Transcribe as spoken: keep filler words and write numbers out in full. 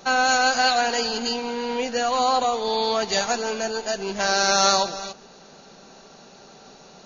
عَلَيْهِم مِّدْرَارًا وَجَعَلْنَا الْأَنْهَارَ